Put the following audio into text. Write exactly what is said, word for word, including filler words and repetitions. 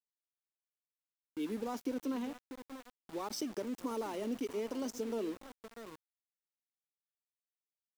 देवी विलास की रचना है। वार्षिक ग्रंथमाला यानी कि एटलस जनरल